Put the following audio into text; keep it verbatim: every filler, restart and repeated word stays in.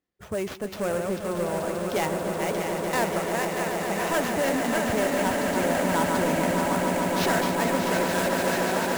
Place the toilet paper roll again, again, ever. My husband and the kids have to do it, I'm not doing it anymore. Sure, I understand.